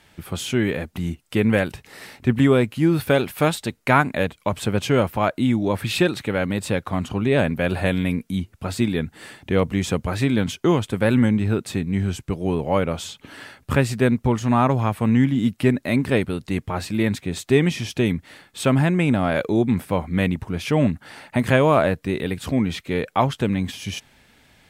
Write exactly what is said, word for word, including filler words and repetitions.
forsøge at blive genvalgt. Det bliver i givet fald første gang, at observatører fra E U officielt skal være med til at kontrollere en valghandling i Brasilien. Det oplyser Brasiliens øverste valgmyndighed til nyhedsbureauet Reuters. Præsident Bolsonaro har for nylig igen angrebet det brasilianske stemmesystem, som han mener er åben for manipulation. Han kræver, at det elektroniske afstemningssystem